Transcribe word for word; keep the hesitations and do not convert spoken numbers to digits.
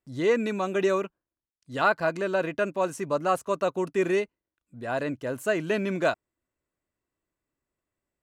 ಏನ್ ನಿಮ್ ಅಂಗಡಿಯವ್ರ್ ಯಾಕ್ ಹಗಲೆಲ್ಲಾ ರಿಟರ್ನ್ ಪಾಲಿಸಿ ಬದ್ಲಾಸ್ಕೋತ ಕೂಡ್ತೀರ್ರಿ, ಬ್ಯಾರೇನ್ ಕೆಲ್ಸಾ ಇಲ್ಲೇನ್ ನಿಮ್ಗ.